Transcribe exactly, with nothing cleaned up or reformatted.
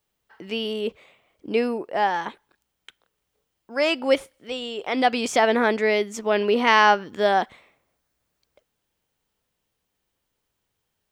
the new uh, rig with the N W seven hundreds, when we have the